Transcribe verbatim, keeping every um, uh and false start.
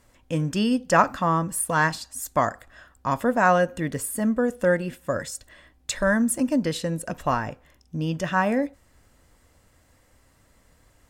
Indeed.com slash spark. Offer valid through December thirty-first. Terms and conditions apply. Need to hire?